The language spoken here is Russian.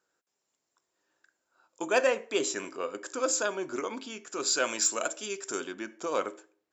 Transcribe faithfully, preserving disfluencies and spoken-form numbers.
угадай песенку кто самый громкий кто самый сладкий кто любит торт